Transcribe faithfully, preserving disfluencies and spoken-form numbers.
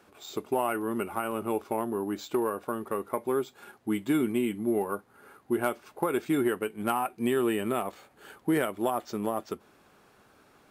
supply room at Highland Hill Farm where we store our Fernco couplers. We do need more. We have quite a few here, but not nearly enough. We have lots and lots of